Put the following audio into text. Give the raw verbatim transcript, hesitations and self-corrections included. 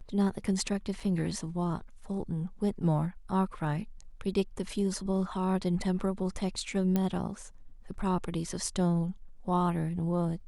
Do not the constructive fingers of Watt, Fulton, Whitmore, Arkwright predict the fusible, hard, and temperable texture of metals, the properties of stone, water, and wood?